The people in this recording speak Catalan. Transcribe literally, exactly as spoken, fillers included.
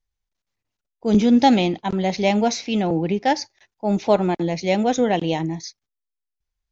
Conjuntament amb les llengües finnoúgriques conformen les llengües uralianes.